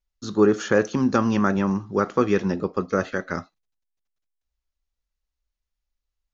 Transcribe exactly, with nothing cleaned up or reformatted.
"Z góry wszelkim domniemaniom łatwowiernego Podlasiaka."